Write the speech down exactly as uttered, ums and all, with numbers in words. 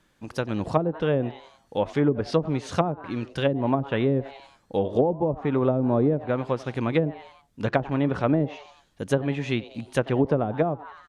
קצת מנוחה לטרנד, או אפילו בסוף משחק עם טרנד ממש עייף, או רובו אפילו אולי אם הוא עייף, גם יכול לשחק עם מגן, דקה שמונים וחמש, אתה צריך מישהו שקצת ירוץ על האגף,